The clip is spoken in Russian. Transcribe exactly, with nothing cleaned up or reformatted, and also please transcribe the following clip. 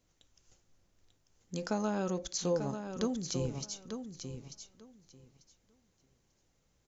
николая рубцова дом девять